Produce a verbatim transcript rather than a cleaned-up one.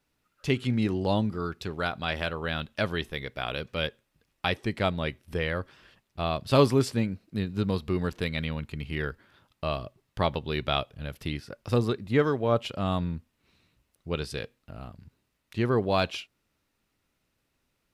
taking me longer to wrap my head around everything about it, but I think I'm like there. Uh, so I was listening, the most boomer thing anyone can hear, uh, probably about N F Ts. So I was like, do you ever watch, um, what is it? Um, do you ever watch